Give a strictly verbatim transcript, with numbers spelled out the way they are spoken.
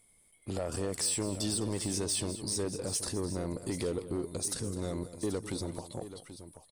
La réaction d'isomérisation Z astréonam égale E astréonam est la plus importante.